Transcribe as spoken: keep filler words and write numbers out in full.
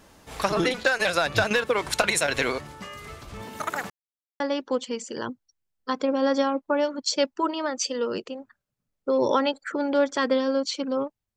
カサティンチャンネルさんチャンネル登録ふたりされてるবেলায় পৌঁছেছিলাম রাতের বেলা যাওয়ার পরে হচ্ছে পূর্ণিমা ছিল ওই দিন তো অনেক সুন্দর চাঁদের আলো ছিল